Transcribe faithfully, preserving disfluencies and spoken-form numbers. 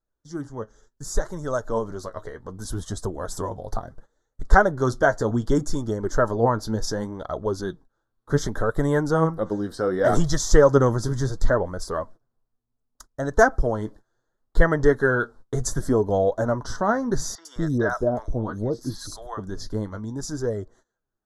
situation where the second he let go of it, it was like, okay, but this was just the worst throw of all time. It kind of goes back to a Week eighteen game with Trevor Lawrence missing. Uh, was it Christian Kirk in the end zone? I believe so, yeah. And he just sailed it over. So it was just a terrible misthrow. And at that point, Cameron Dicker hits the field goal, and I'm trying to see, see at that, that point what is the score of this game. I mean, this is a